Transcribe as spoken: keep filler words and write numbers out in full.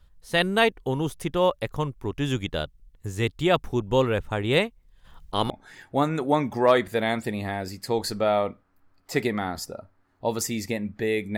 চেন্নাইত অনুষ্ঠিত এখন প্ৰতিযোগিতাত যেতিয়া football ৰেফাৰীয়ে um one one gripe that Anthony has, he talks about Ticketmaster. Obviously he's getting big